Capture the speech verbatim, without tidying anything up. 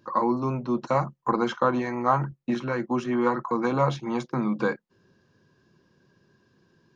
Ahaldunduta, ordezkariengan isla ikusi beharko dela sinesten dute.